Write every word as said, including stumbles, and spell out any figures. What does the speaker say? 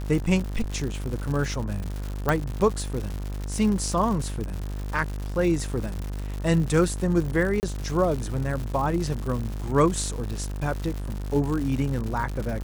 They paint pictures for the commercial man, write books for them, sing songs for them, act plays for them, and dose them with various drugs when their bodies have grown gross or dyspeptic from overeating and lack of exercise.